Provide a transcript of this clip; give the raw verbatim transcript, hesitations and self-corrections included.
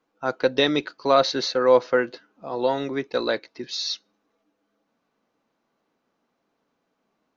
Academic classes are offered, along with electives.